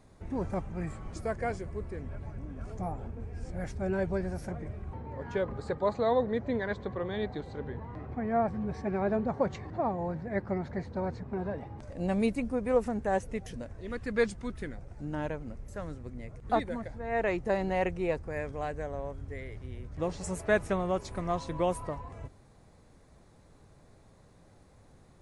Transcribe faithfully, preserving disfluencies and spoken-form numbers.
Tu, tako blizu. Šta kaže Putin? Pa, sve što je najbolje za Srbiju. Hoće se posle ovog mitinga nešto promeniti u Srbiji? Pa ja se nadam da hoće. Pa od ekonomske situacije pa nadalje. Na mitingu je bilo fantastično. Imate bedž Putina? Naravno, samo zbog njega. Atmosfera i ta energija koja je vladala ovde. I... Došao sam specijalno dočekam našeg gosta.